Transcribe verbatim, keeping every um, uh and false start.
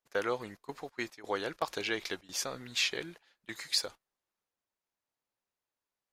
est alors une copropriété royale partagée avec l'abbaye Saint-Michel de Cuxa.